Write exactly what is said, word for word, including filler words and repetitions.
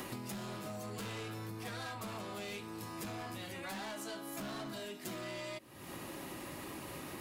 Come awake, come awake, come and rise up from the grave.